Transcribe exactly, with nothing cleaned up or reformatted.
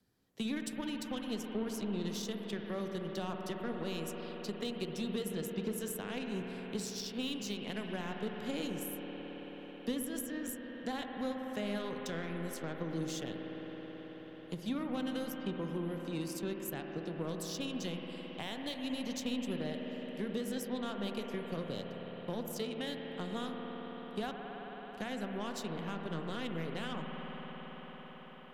The year twenty twenty is forcing you to shift your growth and adopt different ways to think and do business because society is changing at a rapid pace. Businesses that will fail during this revolution. If you are one of those people who refuse to accept that the world's changing and that you need to change with it, your business will not make it through COVID. Bold statement? Uh-huh. Yep. Guys, I'm watching it happen online right now.